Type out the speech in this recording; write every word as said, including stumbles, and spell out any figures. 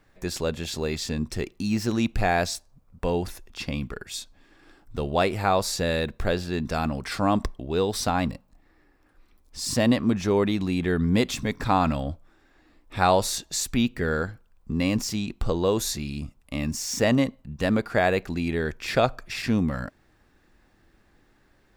this legislation to easily pass both chambers. The White House said President Donald Trump will sign it. Senate Majority Leader Mitch McConnell, House Speaker Nancy Pelosi, and Senate Democratic Leader Chuck Schumer